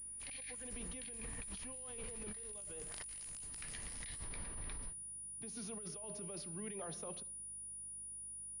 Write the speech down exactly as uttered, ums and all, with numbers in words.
We're going to be given joy in the middle of it. This is a result of us rooting ourselves